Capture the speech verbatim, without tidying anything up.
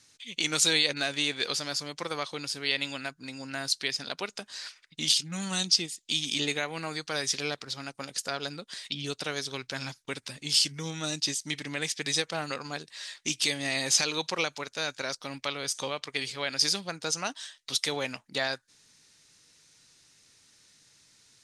y no se veía nadie, de- o sea, me asomé por debajo y no se veía ninguna, ninguna pieza en la puerta. Y dije, no manches, y, y le grabo un audio para decirle a la persona con la que estaba hablando y otra vez golpean la puerta. Y dije, no manches, mi primera experiencia paranormal y que me salgo por la puerta de atrás con un palo de escoba porque dije, bueno, si es un fantasma, pues qué bueno, ya